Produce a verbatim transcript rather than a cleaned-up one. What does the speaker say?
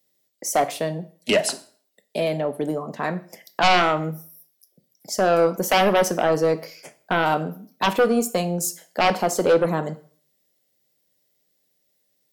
section. Yes. In a really long time. Um, so the sacrifice of Isaac. Um, after these things, God tested Abraham and